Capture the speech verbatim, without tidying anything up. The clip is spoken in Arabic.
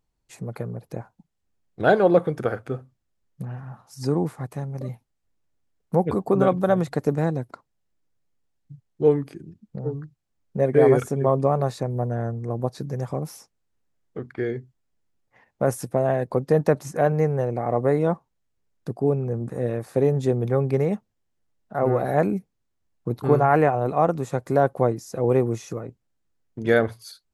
مش في مكان مرتاح. مع اني والله كنت بحبها. آه، الظروف هتعمل ايه؟ ممكن يكون لا ربنا مش كاتبها لك. ممكن آه. ممكن. نرجع خير بس خير. لموضوعنا عشان ما نلخبطش الدنيا خالص. اوكي. بس فانا كنت انت بتسألني ان العربية تكون آه، في رينج مليون جنيه او مم. اقل، وتكون مم. عالية عن الارض وشكلها كويس او روش شوية. جامد.